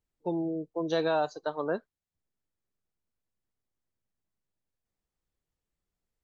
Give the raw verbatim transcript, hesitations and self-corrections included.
কোন কোন জায়গা আছে তাহলে?